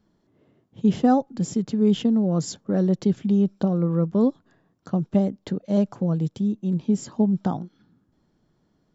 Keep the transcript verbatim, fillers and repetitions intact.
he felt the situation was relatively tolerable compared to air quality in his hometown